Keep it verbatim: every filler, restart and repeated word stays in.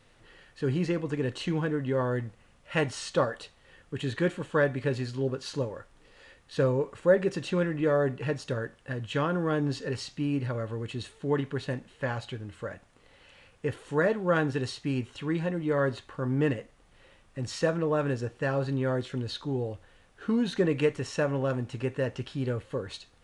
So he's able to get a two hundred yard head start, which is good for Fred because he's a little bit slower. So Fred gets a two hundred yard head start. Uh, John runs at a speed, however, which is forty percent faster than Fred. If Fred runs at a speed three hundred yards per minute and seven eleven is one thousand yards from the school, who's going to get to seven eleven to get that taquito first?